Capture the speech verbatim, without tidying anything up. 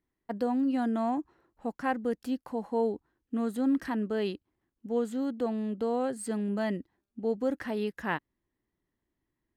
आदं यन हखारबोतिखहौ नजुनखानबै बजु दंदजोंमोन बबोरखायिखा।